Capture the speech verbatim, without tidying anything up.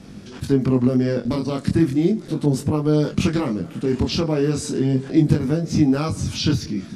w tym problemie bardzo aktywni, to tą sprawę przegramy. Tutaj potrzeba jest interwencji nas wszystkich.